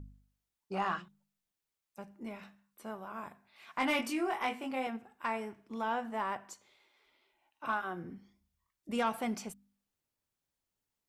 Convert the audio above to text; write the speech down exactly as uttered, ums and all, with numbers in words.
Yeah. Um, but yeah, it's a lot. And I do, I think I am, I love that, um, the authenticity